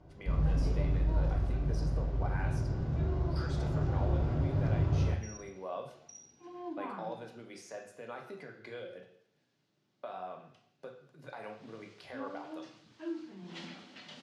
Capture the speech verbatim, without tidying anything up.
me on this statement, but I think this is the last Christopher Nolan movie that I genuinely love. Like, all of his movies since then I think are good, um, but I don't really care about them.